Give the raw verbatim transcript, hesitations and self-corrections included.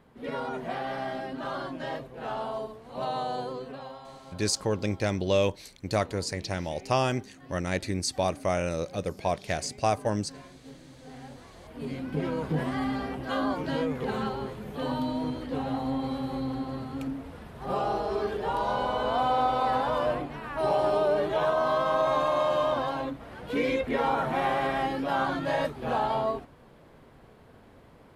Discord link down below. You can talk to us anytime, all time. We're on iTunes, Spotify, and other podcast platforms.